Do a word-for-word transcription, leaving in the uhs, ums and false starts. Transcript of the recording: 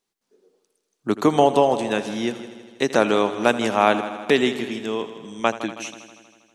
Le commandant du navire est alors l'amiral Pellegrino Matteucci.